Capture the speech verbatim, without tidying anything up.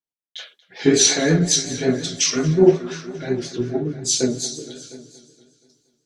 His hands began to tremble, and the woman sensed it.